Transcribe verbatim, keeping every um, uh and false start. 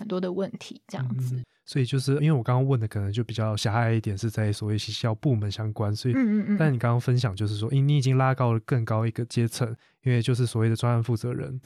很多的问题这样子、嗯、所以就是因为我刚刚问的可能就比较狭隘一点，是在所谓行销部门相关，所以嗯嗯嗯但你刚刚分享就是说你已经拉高了更高一个阶层，因为就是所谓的专案负责人